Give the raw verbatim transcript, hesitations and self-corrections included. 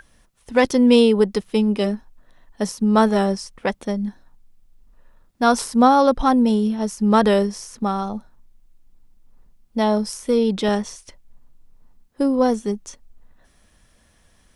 Threaten me with the finger, as mothers threaten. Now smile upon me as mothers smile. Now say just, who was it